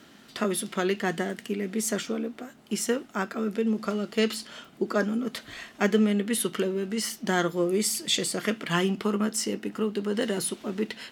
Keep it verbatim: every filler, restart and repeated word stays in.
თავისუფალი გადაადგილების საშუალება. ისევ აკავებენ მოქალაქეებს უკანონოდ ადამიანების უფლებების დარღვევის შესახებ რა ინფორმაციები გროვდება და რას უყვებით